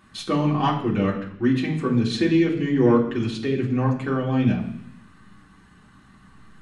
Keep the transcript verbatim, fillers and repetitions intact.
stone aqueduct reaching from the city of New York to the state of North Carolina.